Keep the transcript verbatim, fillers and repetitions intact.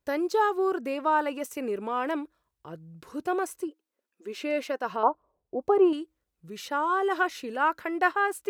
तञ्जावूर्देवालयस्य निर्माणम् अद्भुतम् अस्ति, विशेषतः उपरि विशालः शिलाखण्डः अस्ति।